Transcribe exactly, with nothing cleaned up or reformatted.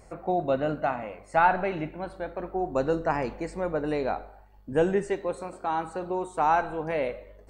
को बदलता है। सार भाई लिटमस पेपर को बदलता है, किस में बदलेगा? जल्दी से क्वेश्चंस का आंसर दो। सार जो है